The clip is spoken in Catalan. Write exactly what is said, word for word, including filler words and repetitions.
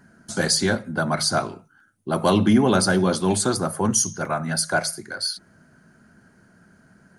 Espècie demersal, la qual viu a les aigües dolces de fonts subterrànies càrstiques.